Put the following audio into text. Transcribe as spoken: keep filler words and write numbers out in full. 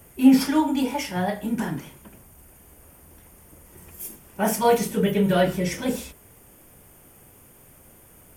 Ihn schlugen die Häscher im Bande. Was wolltest du mit dem Dolche? Sprich!